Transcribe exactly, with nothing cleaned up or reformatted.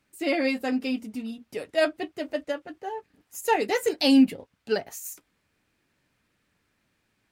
series I'm going to do. So, there's an angel, Bliss.